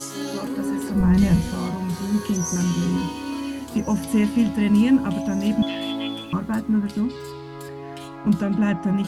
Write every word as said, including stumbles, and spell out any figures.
Ich glaube, das ist so meine Erfahrung, wie geht man die, die oft sehr viel trainieren, aber daneben arbeiten oder so. Und dann bleibt da nicht